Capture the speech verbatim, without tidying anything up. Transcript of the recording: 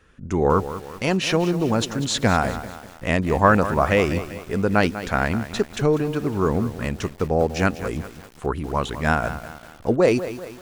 Dor, and shone in the western sky. And Yoharneth Lahai, in the night time, tiptoed into the room and took the ball gently, for he was a god, away,